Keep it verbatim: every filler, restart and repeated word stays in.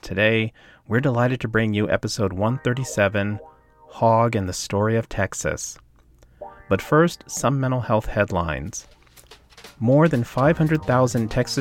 Today, we're delighted to bring you episode one thirty-seven, Hog and the Story of Texas. But first, some mental health headlines. More than five hundred thousand Texas